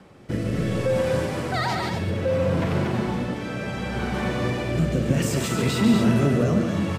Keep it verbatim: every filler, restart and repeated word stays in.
Not the best situation, but I know well.